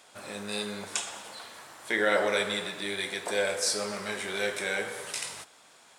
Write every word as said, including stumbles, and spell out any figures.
and then figure out what I need to do to get that. So I'm going to measure that guy.